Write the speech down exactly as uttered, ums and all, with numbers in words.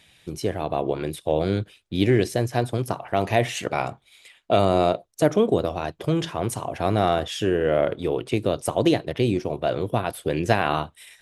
你介绍吧，我们从一日三餐从早上开始吧。呃，在中国的话，通常早上呢是有这个早点的这一种文化存在啊。